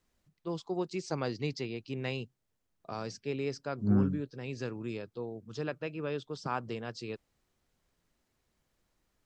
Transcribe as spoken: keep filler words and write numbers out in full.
तो उसको वो चीज समझनी चाहिए कि नहीं, अ, इसके लिए इसका गोल हम्म। भी उतना ही जरूरी है। तो मुझे लगता है कि भाई उसको साथ देना चाहिए।